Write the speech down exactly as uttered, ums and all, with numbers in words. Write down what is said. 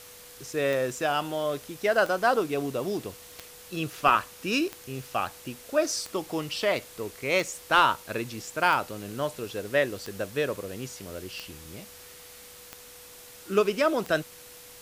Se siamo, chi, chi ha dato ha dato, chi ha avuto ha avuto. Infatti, infatti, questo concetto che sta registrato nel nostro cervello, se davvero provenissimo dalle scimmie, lo vediamo tantissimo.